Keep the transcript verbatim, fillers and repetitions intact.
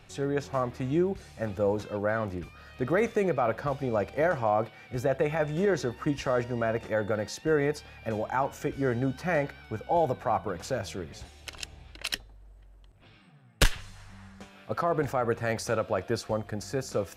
serious harm to you and those around you. The great thing about a company like AirHog is that they have years of pre-charged pneumatic air gun experience and will outfit your new tank with all the proper accessories. A carbon fiber tank setup like this one consists of